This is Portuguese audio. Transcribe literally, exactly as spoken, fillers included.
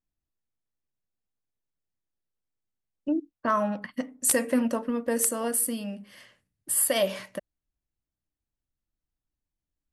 Então, você perguntou para uma pessoa assim, certa.